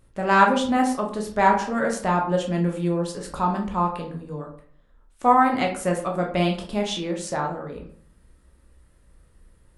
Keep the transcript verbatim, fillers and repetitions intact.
The lavishness of this bachelor establishment of yours is common talk in New York, far in excess of a bank cashier's salary.